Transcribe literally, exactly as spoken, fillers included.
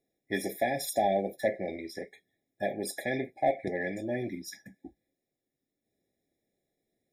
is a fast style of techno music that was kind of popular in the nineties.